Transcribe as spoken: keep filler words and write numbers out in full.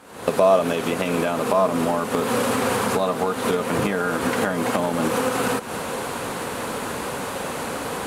The bottom, maybe hanging down the bottom more, but there's a lot of work to do up in here, repairing comb and